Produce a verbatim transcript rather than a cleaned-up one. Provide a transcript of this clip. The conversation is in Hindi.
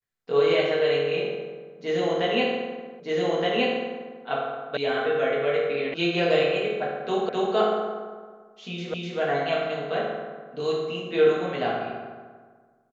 तो ये ऐसा करेंगे, जैसे होता नहीं है, जैसे होता नहीं है, अब यहाँ पे बड़े बड़े पेड़, ये क्या करेंगे, ये पत्तों का शीश शीश बनाएंगे अपने ऊपर, दो तीन पेड़ों को मिला के।